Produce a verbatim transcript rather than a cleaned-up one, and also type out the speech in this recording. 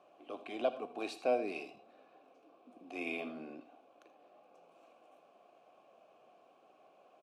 lo que es la propuesta de, de